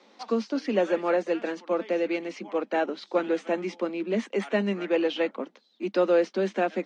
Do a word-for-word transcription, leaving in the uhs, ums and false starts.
Los costos y las demoras del transporte de bienes importados, cuando están disponibles, están en niveles récord, y todo esto está afectando